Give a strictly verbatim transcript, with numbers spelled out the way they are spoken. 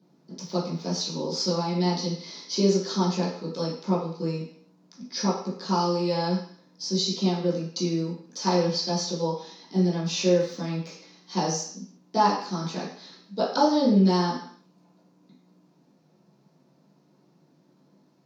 at the fucking festival. So I imagine she has a contract with like probably Tropicalia, so she can't really do Tyler's festival. And then I'm sure Frank has that contract. But other than that,